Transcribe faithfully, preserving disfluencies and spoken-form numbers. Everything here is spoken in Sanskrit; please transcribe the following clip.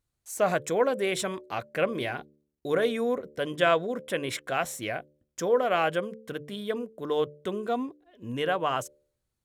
सः चोळदेशम् आक्रम्य उरैयूर् तञ्जावूर् च निष्कास्य चोळराजं तृतीयं कुलोत्तुङ्गं निरवास्।